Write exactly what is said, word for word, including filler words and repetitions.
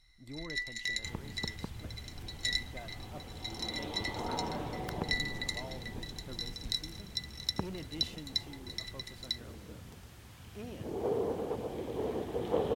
your attention as a racer is split. As you've got up to eight involved with the racing season, in addition to a focus on your own growth. And